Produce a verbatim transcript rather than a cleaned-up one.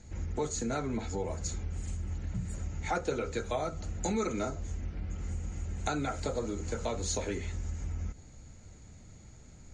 واجتناب المحظورات. حتى الاعتقاد أمرنا أن نعتقد الاعتقاد الصحيح.